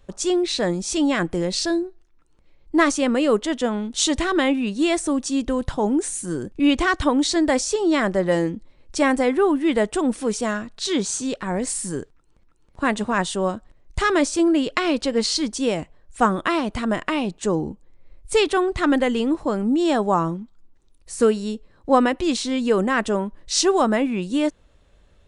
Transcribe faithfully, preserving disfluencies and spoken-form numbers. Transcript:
精神信仰得生。那些没有这种使他们与耶稣基督同死、与他同生的信仰的人，将在肉欲的重负下窒息而死。换句话说，他们心里爱这个世界，妨碍他们爱主，最终他们的灵魂灭亡。所以我们必须有那种使我们与耶